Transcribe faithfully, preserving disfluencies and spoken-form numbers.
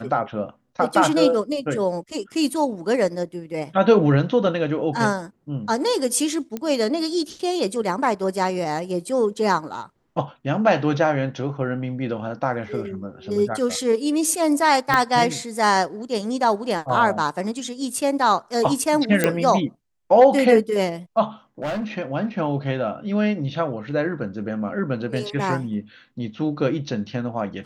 大车，它大车就是那种那对种可以可以坐五个人的，对不对？啊，对，五人座的那个就 OK。嗯嗯，啊，那个其实不贵的，那个一天也就两百多加元，也就这样了。哦，两百多加元折合人民币的话，大概是个什么什么呃，价格？就是因为现在大概嗯，是在五点一到五点二哦吧，反正就是一千到呃一哦，一千五千人左右。民币对对，OK。对，哦，完全完全 OK 的，因为你像我是在日本这边嘛，日本这边其实明白。你你租个一整天的话也